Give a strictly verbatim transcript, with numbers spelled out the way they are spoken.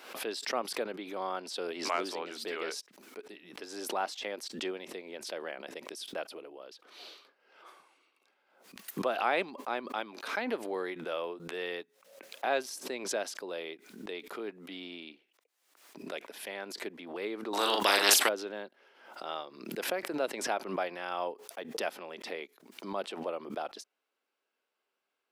office. Trump's going to be gone, so he's Might losing well his biggest. This is his last chance to do anything against Iran. I think this that's what it was. But I'm I'm I'm kind of worried though that as things escalate, they could be like the fans could be waved a little by this president. Um, the fact that nothing's happened by now, I definitely take much of what I'm about to